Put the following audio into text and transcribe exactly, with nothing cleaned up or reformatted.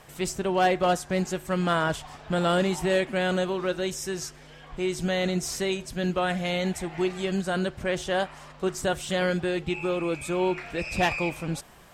Fisted away by Spencer from Marsh. Maloney's there at ground level, releases his man in Seedsman by hand to Williams under pressure. Good stuff. Scharenberg did well to absorb the tackle from